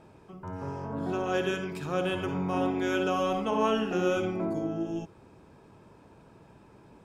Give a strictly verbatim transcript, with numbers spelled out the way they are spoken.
leiden keinen Mangel an allem Gut.